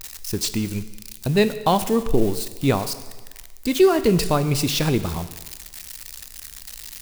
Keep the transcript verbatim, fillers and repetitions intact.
said Stephen, and then after a pause he asked, "Did you identify Missus Schallibaum?"